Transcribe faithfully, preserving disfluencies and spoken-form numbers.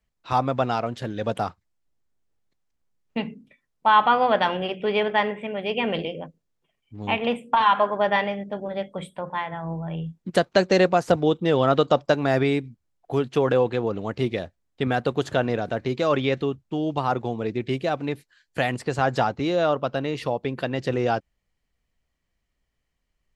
हाँ मैं बना रहा हूँ छल्ले, बता। पापा को बताऊंगी, तुझे बताने से मुझे क्या मिलेगा? हम्म, एटलीस्ट पापा को बताने से तो मुझे कुछ तो फायदा होगा ही। जब तक तेरे पास सबूत नहीं होगा ना, तो तब तक मैं भी खुद चौड़े होके बोलूंगा, ठीक है, कि मैं तो कुछ कर नहीं रहा था, ठीक है। और ये तू तू बाहर घूम रही थी, ठीक है, अपनी फ्रेंड्स के साथ जाती है और पता नहीं शॉपिंग करने चली जाती।